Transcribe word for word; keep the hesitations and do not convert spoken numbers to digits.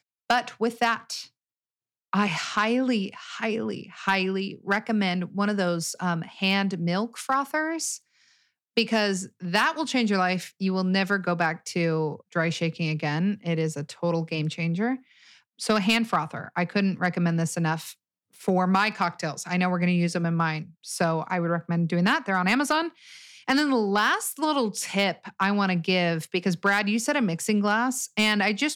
But with that, I highly, highly, highly recommend one of those um, hand milk frothers, because that will change your life. You will never go back to dry shaking again. It is a total game changer. So a hand frother, I couldn't recommend this enough for my cocktails. I know we're going to use them in mine. So I would recommend doing that. They're on Amazon. And then the last little tip I want to give, because Brad, you said a mixing glass, and I just